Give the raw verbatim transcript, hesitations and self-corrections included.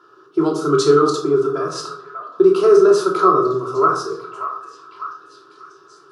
He wants the materials to be of the best, but he cares less for colour than the thoracic.